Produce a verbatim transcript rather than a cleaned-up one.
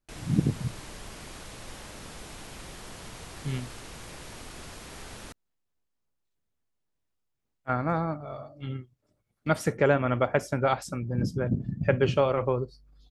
مم. انا مم. نفس الكلام، انا بحس ان ده احسن بالنسبه لي، ما بحبش اقرا خالص.